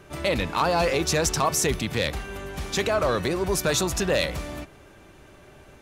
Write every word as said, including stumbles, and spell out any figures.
and an I I H S Top Safety Pick. Check out our available specials today.